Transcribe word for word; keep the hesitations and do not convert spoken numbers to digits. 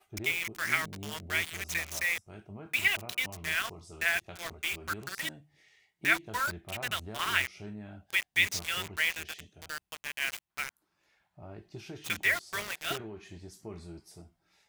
Game for Powerful Graduates and say, we have kids now that for being recruited, that weren't even alive when Vince Young ran the Kisheshnikov. So they're growing up.